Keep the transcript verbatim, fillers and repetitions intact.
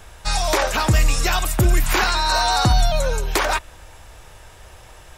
How many hours do we fly?